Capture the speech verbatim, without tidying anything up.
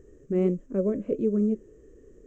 Man, I won't hit you when you